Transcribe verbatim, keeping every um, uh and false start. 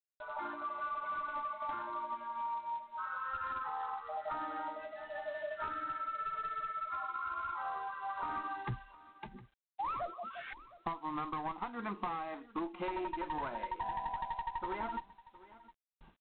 Puzzle number one hundred five, bouquet giveaway. So we have a